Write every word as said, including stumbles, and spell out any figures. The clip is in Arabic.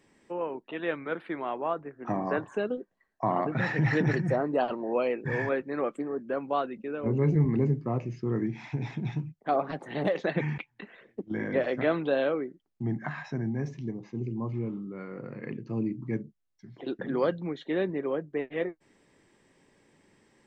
هو وكيليان ميرفي مع بعض في اه المسلسل. اه حاططها في الفيفوريتس عندي على الموبايل، هما الاتنين واقفين قدام بعض كده و... لازم لازم تبعت لي الصورة دي. هبعتها لك. لا، جا- ف- جامدة أوي. من أحسن الناس اللي مثلت المافيا ال- الإيطالي بجد. ال- الواد مشكلة إن الواد بارد